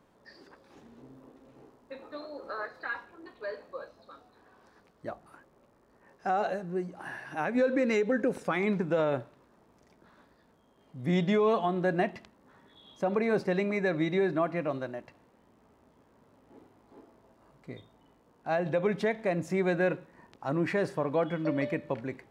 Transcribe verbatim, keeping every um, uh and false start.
If to uh, start from the twelfth verse, Swami. Yeah. Uh, have you all been able to find the video on the net? Somebody was telling me the video is not yet on the net. Okay. I'll double check and see whether Anusha has forgotten to make it public.